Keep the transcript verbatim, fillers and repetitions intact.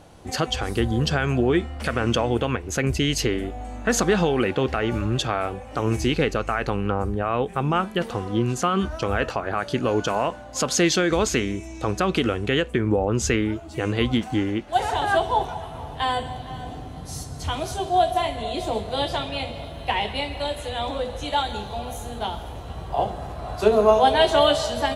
七場嘅演唱會吸引咗好多明星支持。喺十一號嚟到第五場，鄧紫棋就帶同男友阿 Mark 一同現身，仲喺台下揭露咗十四歲嗰時同周杰倫嘅一段往事，引起熱議。我小時候呃嘗試過在你一首歌上面改編歌詞，然後寄到你公司的。哦，真的嗎？我那時候十三。